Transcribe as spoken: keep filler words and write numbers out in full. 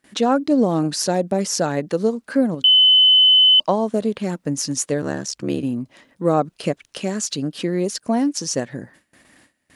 jogged along side by side the Little Colonel. All that had happened since their last meeting. Rob kept casting curious glances at her.